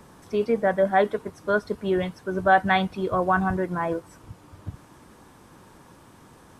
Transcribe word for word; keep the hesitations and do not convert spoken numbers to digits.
stated that the height of its first appearance was about ninety or one hundred miles.